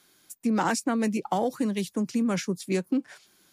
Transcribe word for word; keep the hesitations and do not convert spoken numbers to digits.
die Maßnahmen, die auch in Richtung Klimaschutz wirken.